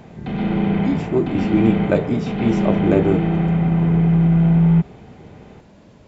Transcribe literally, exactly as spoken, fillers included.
Each work is unique like each piece of leather.